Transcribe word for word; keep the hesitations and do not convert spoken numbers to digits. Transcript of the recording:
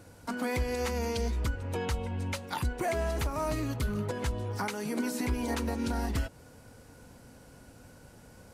I pray, I pray for you too. I know you're missing me in the night.